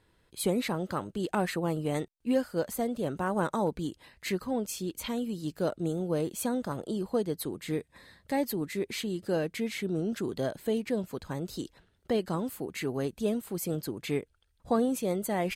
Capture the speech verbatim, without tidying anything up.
悬赏港币二十万元，约合 三点八万澳币，指控其参与一个名为香港议会的组织。该组织是一个支持民主的非政府团体，被港府指为颠覆性组织。黄英贤在